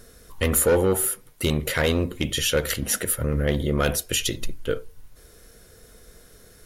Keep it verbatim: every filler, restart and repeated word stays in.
Ein Vorwurf, den kein britischer Kriegsgefangener jemals bestätigte.